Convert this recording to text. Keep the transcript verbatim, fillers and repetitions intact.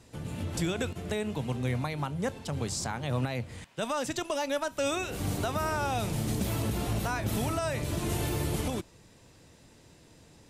chứa đựng tên của một người may mắn nhất trong buổi sáng ngày hôm nay. Dạ vâng, xin chúc mừng anh Nguyễn Văn Tứ. Dạ vâng, tại Phú Lơi.